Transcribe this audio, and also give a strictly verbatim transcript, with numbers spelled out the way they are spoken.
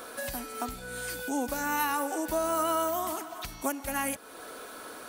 อุบาอุบลคนไกล